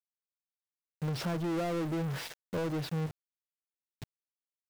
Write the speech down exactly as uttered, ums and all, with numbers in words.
Nos ha ayudado Dios. Oh Dios mío.